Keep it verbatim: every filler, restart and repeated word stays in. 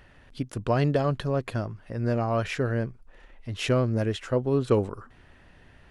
Keep the blind down till I come, and then I'll assure him, and show him that his trouble is over.